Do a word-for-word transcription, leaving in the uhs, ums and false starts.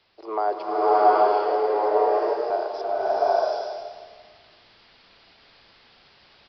مجموعه